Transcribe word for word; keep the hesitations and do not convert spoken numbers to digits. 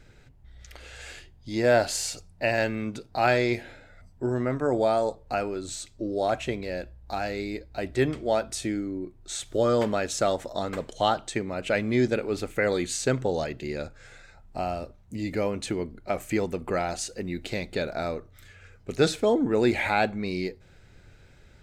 Yes, and I remember while I was watching it, I I didn't want to spoil myself on the plot too much. I knew that it was a fairly simple idea. Uh, you go into a, a field of grass and you can't get out. But this film really had me